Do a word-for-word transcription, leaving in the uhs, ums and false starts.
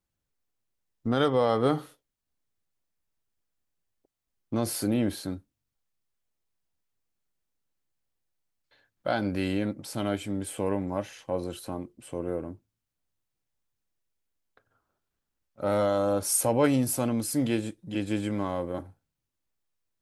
Merhaba abi. Nasılsın, iyi misin? Ben de iyiyim. Sana şimdi bir sorum var. Hazırsan soruyorum. Ee, sabah insanı mısın, gece- gececi mi abi?